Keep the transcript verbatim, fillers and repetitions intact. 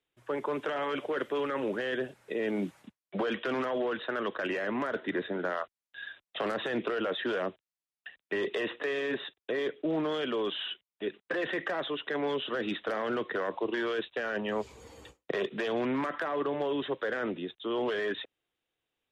fue encontrado el cuerpo de una mujer envuelto en una bolsa en la localidad de Mártires, en la zona centro de la ciudad. Eh, este es eh, uno de los eh, trece casos que hemos registrado en lo que va ocurrido este año eh, de un macabro modus operandi. Esto obedece